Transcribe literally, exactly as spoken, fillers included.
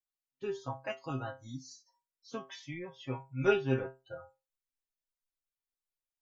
deux cent quatre-vingt-dix Sauxure sur Meuselotte